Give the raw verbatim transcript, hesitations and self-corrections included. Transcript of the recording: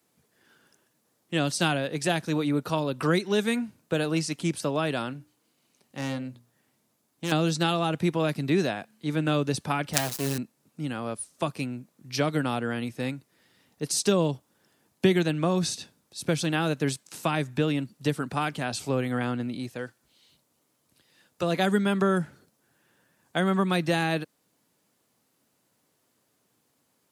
you know, it's not a, exactly what you would call a great living, but at least it keeps the light on. And, you know, there's not a lot of people that can do that. Even though this podcast isn't, you know, a fucking juggernaut or anything, it's still bigger than most, especially now that there's five billion different podcasts floating around in the ether. But, like, I remember, I remember my dad